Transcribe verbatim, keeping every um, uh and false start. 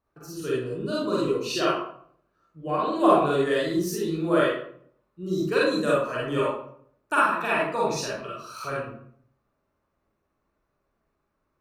之所以能那么有效，往往的原因是因为你跟你的朋友大概共享了很